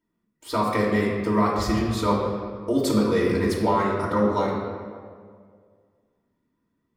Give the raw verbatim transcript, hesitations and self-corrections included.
Southgate made the right decision. So ultimately, and it's why I don't like